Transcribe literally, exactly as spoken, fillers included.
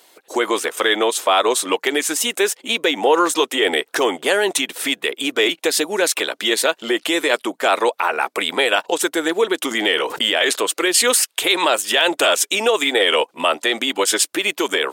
Juegos de frenos, faros, lo que necesites, eBay Motors lo tiene. Con Guaranteed Fit de eBay, te aseguras que la pieza le quede a tu carro a la primera o se te devuelve tu dinero. Y a estos precios, ¿qué más llantas y no dinero? Mantén vivo ese espíritu de